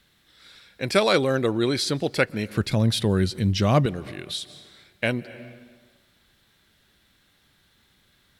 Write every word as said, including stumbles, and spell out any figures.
Until I learned a really simple technique for telling stories in job interviews. And